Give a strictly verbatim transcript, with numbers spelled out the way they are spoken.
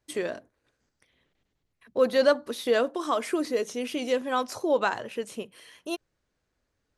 学。我觉得不学不好数学其实是一件非常挫败的事情。